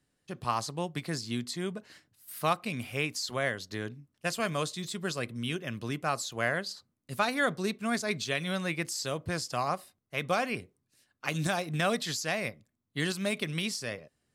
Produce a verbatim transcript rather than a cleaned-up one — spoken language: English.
Is it possible? Because YouTube fucking hates swears, dude. That's why most YouTubers like mute and bleep out swears. If I hear a bleep noise, I genuinely get so pissed off. Hey, buddy, I know, I know what you're saying. You're just making me say it.